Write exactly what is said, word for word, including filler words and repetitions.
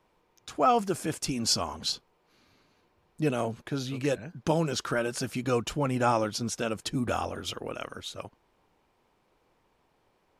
twelve to fifteen songs. You know, because you okay. get bonus credits if you go twenty dollars instead of two dollars or whatever. So